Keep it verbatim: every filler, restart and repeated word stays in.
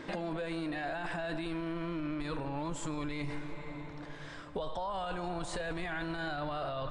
بين أحد من رسله وقالوا سمعنا وأطعنا